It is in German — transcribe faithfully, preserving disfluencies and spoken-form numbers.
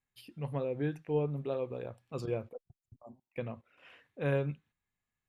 nochmal erwählt worden und bla bla bla, ja. Also ja, genau. Ähm,